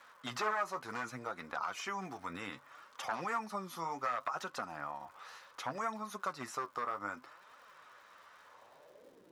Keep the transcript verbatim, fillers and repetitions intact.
이제 와서 드는 생각인데 아쉬운 부분이 정우영 선수가 빠졌잖아요. 정우영 선수까지 있었더라면